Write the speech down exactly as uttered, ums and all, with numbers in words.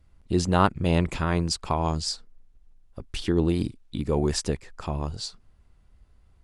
is not mankind's cause a purely egoistic cause?